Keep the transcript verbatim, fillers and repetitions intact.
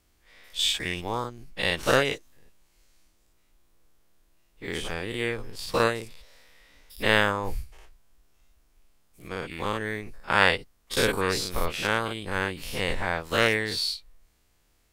Screen one, and play it. Here's my video, let's play. Now, you might be wondering, I took away some functionality, now you can't have layers.